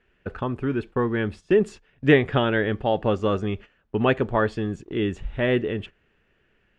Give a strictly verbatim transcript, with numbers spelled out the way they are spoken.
have come through this program since Dan Connor and Paul Posluszny, but Micah Parsons is head and